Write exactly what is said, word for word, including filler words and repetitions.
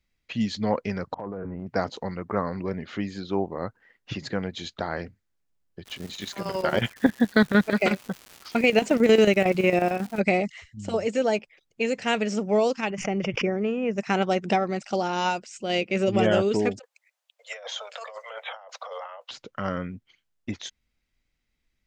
If he's not in a colony that's on the ground, when it freezes over, he's gonna just die. Literally, he's just gonna oh. die. Okay. Okay, that's a really, really good idea. Okay. So is it like, is it kind of, does the world kind of descend into tyranny? Is it kind of like the government's collapse? Like, is it one yeah, of those so, types of... Yeah, so the government have collapsed, and it's